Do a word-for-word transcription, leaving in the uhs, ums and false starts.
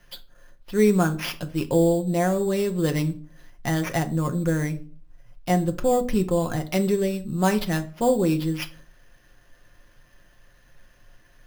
three months of the old narrow way of living as at Norton Bury, and the poor people at Enderley might have full wages